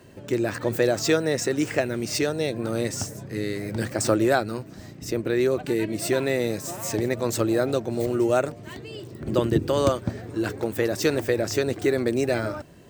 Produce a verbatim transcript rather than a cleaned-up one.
Que las confederaciones elijan a Misiones no es, eh, no es casualidad, ¿no? Siempre digo que Misiones se viene consolidando como un lugar donde todas las confederaciones, federaciones quieren venir a,